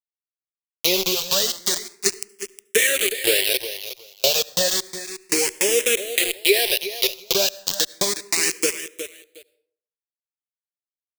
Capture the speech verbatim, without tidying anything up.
In the Arabia, barely bring it, and it headed for Oman and Yemen.